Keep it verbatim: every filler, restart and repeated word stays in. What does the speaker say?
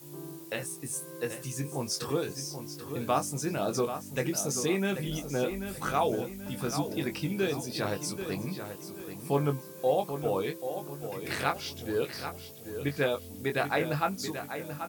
Es ist, es, die sind monströs, im wahrsten Sinne. Also da gibt es eine Szene, wie eine Frau, die versucht, ihre Kinder in Sicherheit zu bringen, von einem Ork-Boy gekrapscht wird, mit der, mit der einen Hand so